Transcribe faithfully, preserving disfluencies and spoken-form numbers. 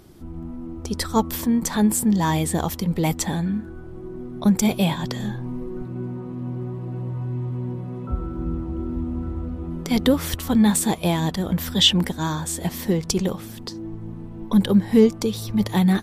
Die Tropfen tanzen leise auf den Blättern und der Erde. Der Duft von nasser Erde und frischem Gras erfüllt die Luft und umhüllt dich mit einer